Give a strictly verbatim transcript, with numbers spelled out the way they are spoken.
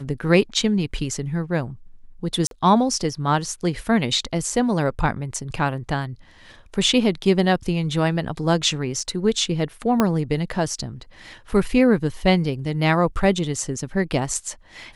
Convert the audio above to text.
the great chimney-piece in her room, which was almost as modestly furnished as similar apartments in Carentan, for she had given up the enjoyment of luxuries to which she had formerly been accustomed, for fear of offending the narrow prejudices of her guests,